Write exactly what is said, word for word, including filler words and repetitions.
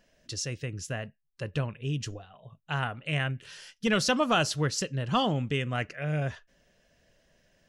to say things that that don't age well. Um, and, you know, some of us were sitting at home being like, uh,